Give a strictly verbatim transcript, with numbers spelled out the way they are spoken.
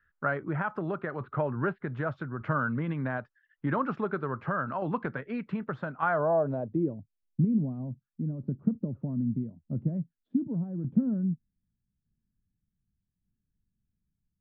right? We have to look at what's called risk-adjusted return, meaning that you don't just look at the return. Oh, look at the eighteen percent I R R in that deal. Meanwhile, you know, it's a crypto farming deal, okay? Super high return,